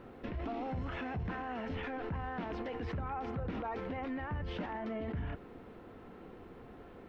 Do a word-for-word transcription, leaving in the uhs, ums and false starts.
Oh, her eyes, her eyes make the stars look like they're not shining.